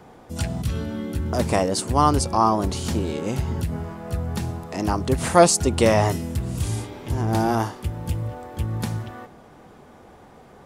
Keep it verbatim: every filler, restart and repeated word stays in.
Okay, there's one on this island here. And I'm depressed again. Uh...